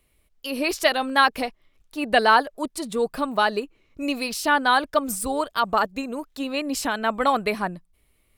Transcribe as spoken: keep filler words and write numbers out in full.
ਇਹ ਸ਼ਰਮਨਾਕ ਹੈ ਕੀ ਦਲਾਲ ਉੱਚ ਜੋਖ਼ਮ ਵਾਲੇ ਨਿਵੇਸ਼ਾਂ ਨਾਲ ਕਮਜ਼ੋਰ ਆਬਾਦੀ ਨੂੰ ਕਿਵੇਂ ਨਿਸ਼ਾਨਾ ਬਣਾਉਂਦੇ ਹਨ।